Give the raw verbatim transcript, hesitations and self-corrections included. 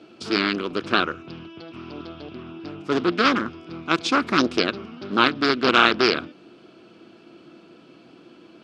the angle of the cutter. For the beginner, a choke-on kit might be a good idea.